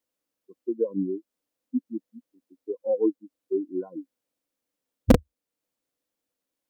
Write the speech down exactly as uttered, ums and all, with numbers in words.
Sur ce dernier, toutes les pistes ont été enregistrées live.